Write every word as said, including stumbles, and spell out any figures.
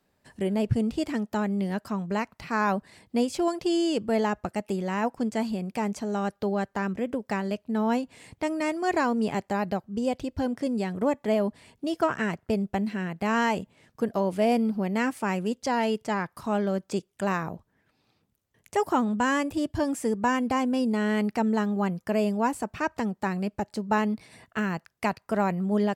หรือในพื้นที่ทางตอนเหนือของ Black Town ในช่วงที่เวลาปกติแล้วคุณจะเห็นการชะลอตัวตามฤดูกาลเล็กน้อยดังนั้นเมื่อเรามีอัตราดอกเบี้ยที่เพิ่มขึ้นอย่างรวดเร็วนี่ก็อาจเป็นปัญหาได้คุณโอเวนหัวหน้าฝ่ายวิจัยจาก CoreLogic กล่าวเจ้าของบ้านที่เพิ่งซื้อบ้านได้ไม่นานกำลังหวั่นเกรงว่าสภาพต่างๆในปัจจุบันอาจกัดกร่อนมูล